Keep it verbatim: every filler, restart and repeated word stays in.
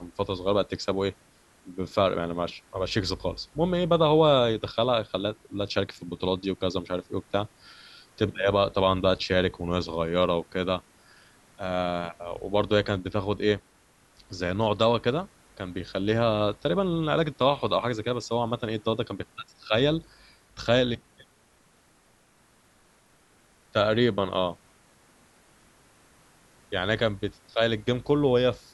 من فتره صغيره بقت تكسبه ايه بفرق، يعني ما بقاش يكسب خالص. المهم ايه بدا هو يدخلها، خلاها لا تشارك في البطولات دي وكذا مش عارف ايه وبتاع. تبدا هي بقى طبعا بقى تشارك وهي صغيره وكده. آه وبرضه هي كانت بتاخد ايه زي نوع دواء كده كان بيخليها تقريبا علاج التوحد او حاجه زي كده، بس هو عامه ايه الدواء ده كان بيخليها تتخيل تخيل تقريبا اه. يعني هي كانت بتتخيل الجيم كله وهي في